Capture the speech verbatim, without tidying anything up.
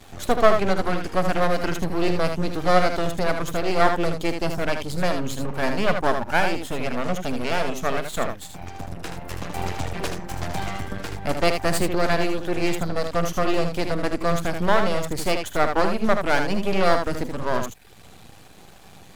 Στο κόκκινο το πολιτικό θερμόμετρο στην Βουλή με αιχμή του δώρατος στην αποστολή όπλων και τεθωρακισμένων στην Ουκρανία που αποκάλυψε ο Γερμανός καγκελάριος Όλαφ Σόλτς. Επέκταση του ωραρίου λειτουργίας των δημοτικών σχολείων και των παιδικών σταθμών έως τις έξι το απόγευμα προανήγγειλε ο Πρωθυπουργός.